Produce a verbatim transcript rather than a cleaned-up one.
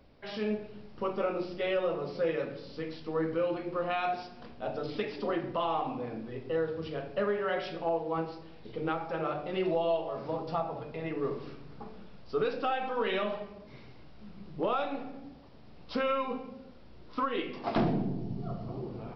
Put that on the scale of, let's say, a six-story building, perhaps. That's a six-story bomb, then. The air is pushing out every direction all at once. It can knock down on any wall or blow the top of any roof. So this time for real. One, two, three.